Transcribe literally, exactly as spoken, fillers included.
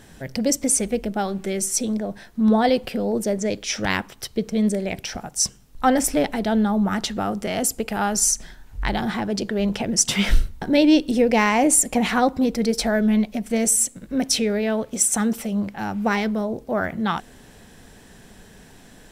To be specific about this single molecule that they trapped between the electrodes. Honestly, I don't know much about this because I don't have a degree in chemistry. Maybe you guys can help me to determine if this material is something uh, viable or not.